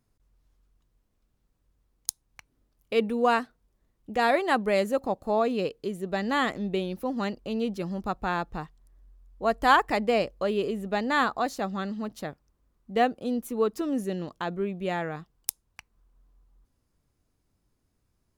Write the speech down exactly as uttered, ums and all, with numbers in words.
Eduwa, gari na borɔdze kɔkɔɔ yɛ edziban a mbenyimfo hɔn enyi gye ho papaapa. Wɔtaa ka dɛ ɔyɛ edziban a ɔhyɛ hɔn ho kyɛr, dɛm ntsi wotum dzi no aber biara.